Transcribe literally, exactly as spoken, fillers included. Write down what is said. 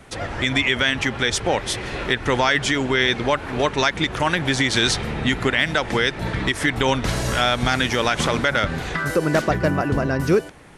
In the event you play sports, it provides you with what, what likely chronic diseases you could end up with if you don't uh, manage your lifestyle better. Untuk mendapatkan maklumat lanjut,